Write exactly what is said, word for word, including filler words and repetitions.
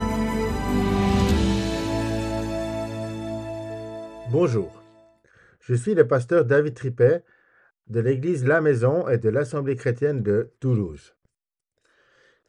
Bonjour, je suis le pasteur David Tripet de l'église La Maison et de l'Assemblée chrétienne de Toulouse.